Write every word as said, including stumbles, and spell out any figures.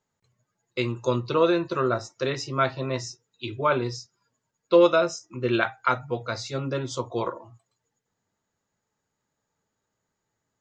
Encontró dentro las tres imágenes iguales, todas de la advocación del Socorro.